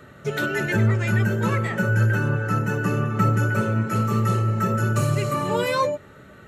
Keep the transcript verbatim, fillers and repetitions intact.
Aqui em Orlando, Florida.